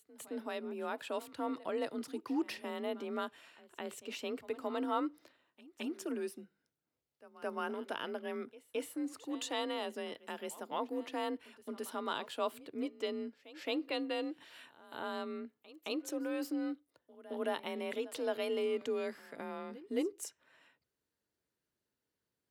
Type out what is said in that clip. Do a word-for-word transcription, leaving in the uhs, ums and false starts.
letzten halben Jahr geschafft haben, alle unsere Gutscheine, die wir als Geschenk bekommen haben, einzulösen. Da waren unter anderem Essensgutscheine, also ein Restaurantgutschein, und das haben wir auch geschafft, mit den Schenkenden ähm, einzulösen, oder eine Rätselrallye durch äh, Linz.